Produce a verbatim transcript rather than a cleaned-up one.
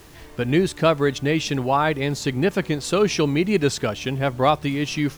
But news coverage nationwide and significant social media discussion have brought the issue